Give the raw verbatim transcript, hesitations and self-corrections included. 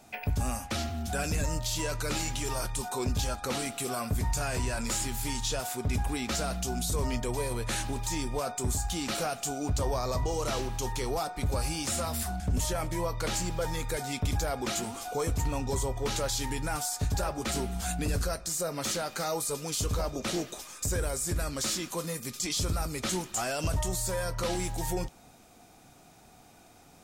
Ndani ya nchi ya Caligula tuko nje ya curriculum vitai, yani C V chafu degree tatu. Msomi ndo wewe, utii watu usikii katu. Utawala bora utoke wapi kwa hii safu? Mshambi wa katiba nikaji kitabu tu, kwa hiyo tunaongozwa kwa utashi binafsi tabu tu. Ni nyakati za mashaka au za mwisho kabu kuku. Sera zina mashiko ni vitisho na mitutu. Haya matusa ya kawi kuvunja